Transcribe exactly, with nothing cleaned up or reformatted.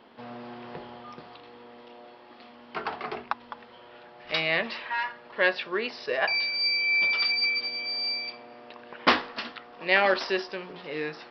and press reset. Now our system is